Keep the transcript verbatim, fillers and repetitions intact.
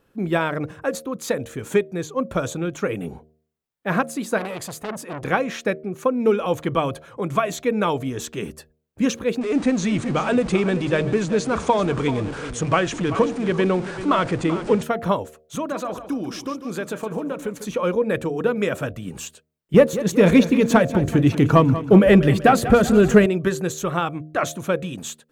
Jahren als Dozent für Fitness und Personal Training. Er hat sich seine Existenz in drei Städten von Null aufgebaut und weiß genau, wie es geht. Wir sprechen intensiv über alle Themen, die dein Business nach vorne bringen. Zum Beispiel Kundengewinnung, Marketing und Verkauf. So dass auch du Stundensätze von hundertfünfzig Euro netto oder mehr verdienst. Jetzt ist der richtige Zeitpunkt für dich gekommen, um endlich das Personal Training Business zu haben, das du verdienst.